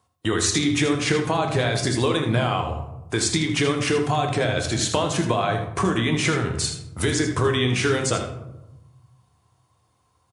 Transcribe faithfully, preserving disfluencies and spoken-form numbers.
Your Steve Jones Show podcast is loading now. The Steve Jones Show podcast is sponsored by Purdy Insurance. Visit Purdy Insurance on